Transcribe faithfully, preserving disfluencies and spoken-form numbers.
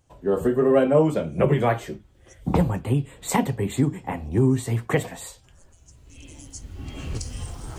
You're a frequent of Red Nose and nobody likes you. Then one day, Santa picks you and you save Christmas.